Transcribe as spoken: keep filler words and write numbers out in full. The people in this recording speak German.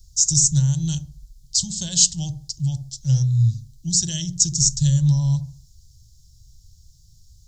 das dann zu fest will, will, ähm, ausreizen, das Thema,